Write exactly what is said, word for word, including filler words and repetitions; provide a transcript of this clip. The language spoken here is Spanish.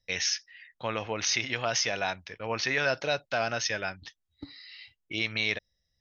es con los bolsillos hacia adelante. Los bolsillos de atrás estaban hacia adelante. Y mira.